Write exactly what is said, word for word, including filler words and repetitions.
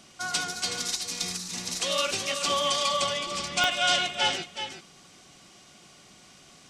Porque soy Margarita.